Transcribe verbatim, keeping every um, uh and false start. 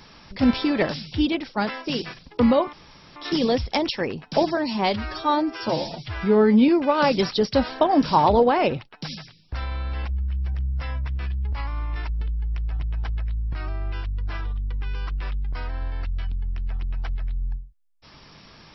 computer, heated front seats, remote keyless entry, overhead console. Your new ride is just a phone call away.